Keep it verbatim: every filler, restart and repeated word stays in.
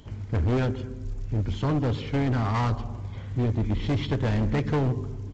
gehört in besonders schöner Art hier die Geschichte der Entdeckung